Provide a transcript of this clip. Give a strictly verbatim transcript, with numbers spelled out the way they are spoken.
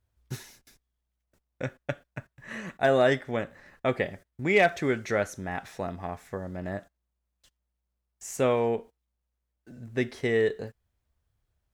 I like when... Okay, we have to address Matt Flemhoff for a minute. So, the kid...